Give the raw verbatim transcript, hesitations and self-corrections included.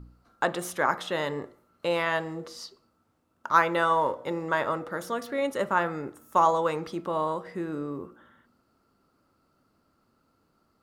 a distraction. And I know in my own personal experience, if I'm following people who